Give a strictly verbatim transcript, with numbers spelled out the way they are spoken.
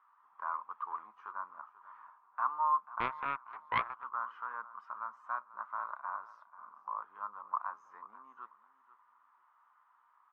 در واقع تولید شدن. اما علاوه بر شاید مثلا صد نفر از قاریان و مؤذنینی رو